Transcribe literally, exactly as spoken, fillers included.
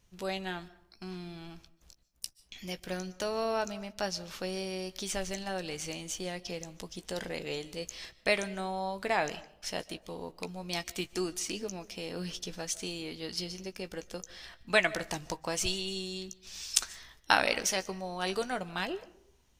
Buena. mm, de pronto a mí me pasó fue quizás en la adolescencia que era un poquito rebelde, pero no grave, o sea, tipo como mi actitud, sí, como que, uy, qué fastidio. Yo, yo siento que de pronto, bueno, pero tampoco así, a ver, o sea, como algo normal,